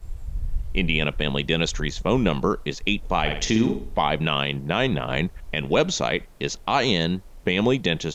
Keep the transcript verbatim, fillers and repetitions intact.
Indiana Family Dentistry's phone number is eight five two, five nine nine nine and website is I N family dentist